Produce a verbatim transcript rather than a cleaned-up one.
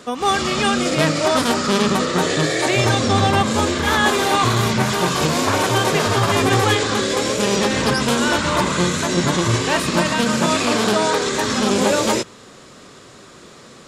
Somos niños ni viejos, sino todo lo contrario. Han visto mi vergüenza en la mano, la escuela no lo hizo.